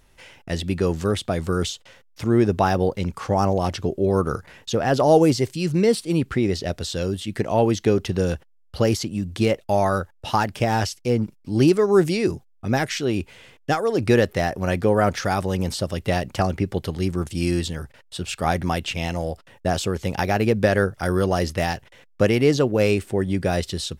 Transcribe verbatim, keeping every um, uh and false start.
as we go verse by verse through the Bible in chronological order. So as always, if you've missed any previous episodes, you can always go to the place that you get our podcast and leave a review. I'm actually not really good at that when I go around traveling and stuff like that, telling people to leave reviews or subscribe to my channel, that sort of thing. I got to get better. I realize that. But it is a way for you guys to support